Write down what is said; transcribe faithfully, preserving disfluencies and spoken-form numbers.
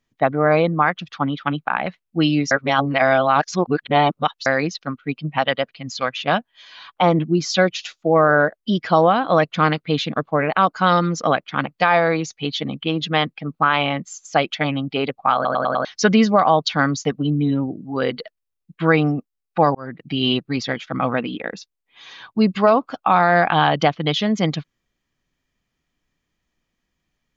February and March of twenty twenty-five. We used queries from pre-competitive consortia, and we searched for E C O A, electronic patient-reported outcomes, electronic diaries, patient engagement, compliance, site training, data quality. So these were all terms that we knew would bring forward the research from over the years. We broke our uh, definitions into